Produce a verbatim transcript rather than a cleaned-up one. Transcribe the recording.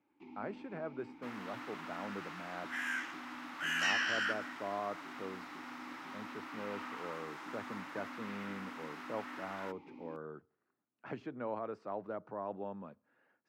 I should have this thing wrestled down to the mat and not have that thought, those anxiousness or second guessing or self-doubt, or I should know how to solve that problem. I